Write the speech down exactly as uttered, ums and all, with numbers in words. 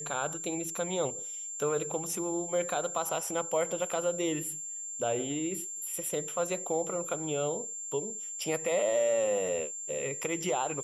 mercado tem nesse caminhão. Então ele é como se o mercado passasse na porta da casa deles. Daí você sempre fazia compra no caminhão. Pum. Tinha até é, crediário